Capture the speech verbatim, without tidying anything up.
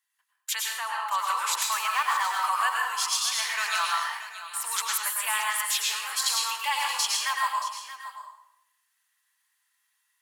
Przez całą podróż Twoje dane naukowe były ściśle chronione. Służby specjalne z przyjemnością witają Cię na pokładzie.